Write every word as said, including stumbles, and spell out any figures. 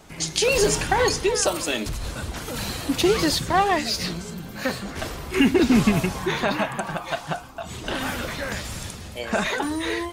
Jesus Christ, do something! Jesus Christ!